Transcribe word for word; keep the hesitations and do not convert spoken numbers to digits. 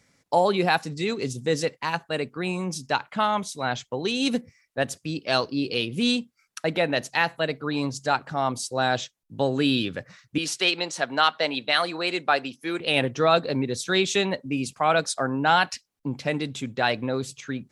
All you have to do is visit athleticgreens.com slash believe. That's B L E A V. Again, that's athleticgreens.com slash believe. These statements have not been evaluated by the Food and Drug Administration. These products are not intended to diagnose, treat,